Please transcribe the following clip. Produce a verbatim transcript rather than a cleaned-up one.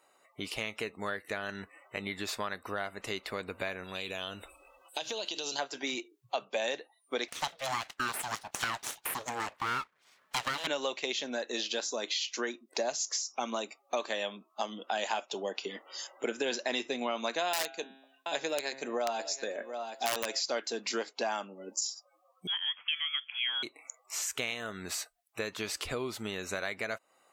you can't get work done, and you just want to gravitate toward the bed and lay down? I feel like it doesn't have to be a bed, but it could be like also like a couch, something like that. If I'm in a location that is just like straight desks, I'm like, okay, I'm, I'm, I have to work here. But if there's anything where I'm like, ah, I could, I feel like I could relax I there. Could relax. I like start to drift downwards. Scams that just kills me is that I gotta